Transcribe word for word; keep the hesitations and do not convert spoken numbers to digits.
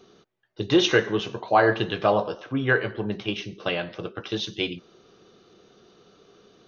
The district was required to develop a three-year implementation plan for the participating.